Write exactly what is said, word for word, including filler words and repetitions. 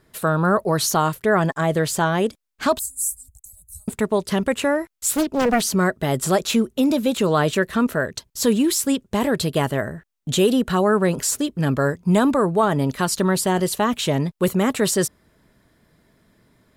Firmer or softer on either side? Helps you sleep at a comfortable temperature? Sleep Number Smart Beds let you individualize your comfort, so you sleep better together. J D Power ranks Sleep Number number one in customer satisfaction with mattresses